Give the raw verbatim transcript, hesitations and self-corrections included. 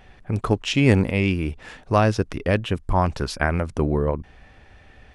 and Colchian Aea lies at the edge of Pontus and of the world.